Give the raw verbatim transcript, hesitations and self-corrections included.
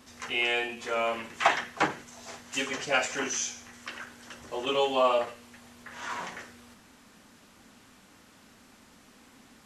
and um, give the casters a little uh,